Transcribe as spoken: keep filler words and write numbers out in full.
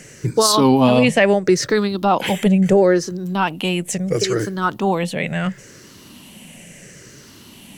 Well, so, uh, at least I won't be screaming about opening doors and not gates and gates right. and not doors right now.